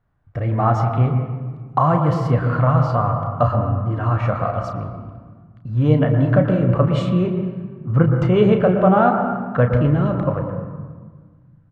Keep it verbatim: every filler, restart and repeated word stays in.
त्रैमासिके आयस्य ह्रासात् अहं निराशः अस्मि, येन निकटे भविष्ये वृद्धेः कल्पना कठिना भवति।